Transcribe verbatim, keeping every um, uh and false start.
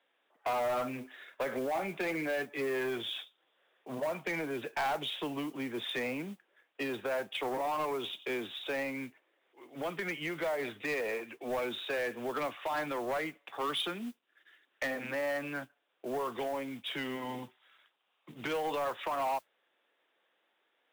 Um, like one thing that is one thing that is absolutely the same is that Toronto is is saying one thing that you guys did was said we're going to find the right person, and then we're going to build our front office